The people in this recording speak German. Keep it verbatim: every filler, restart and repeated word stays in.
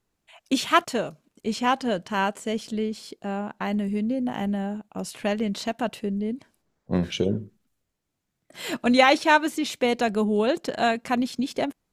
Ich hatte ich hatte tatsächlich, äh, eine Hündin, eine Australian Shepherd Hündin. Hm, schön. Und ja, ich habe sie später geholt, äh, kann ich nicht empfehlen.